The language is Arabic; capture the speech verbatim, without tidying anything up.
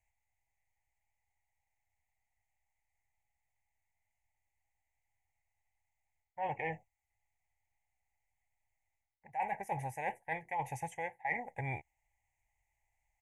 فاهمك ايه. انت عندك مثلا مسلسلات، خلينا نتكلم عن مسلسلات شويه، حلو ان